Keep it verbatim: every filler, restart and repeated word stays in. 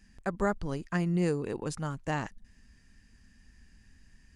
Abruptly, I knew it was not that.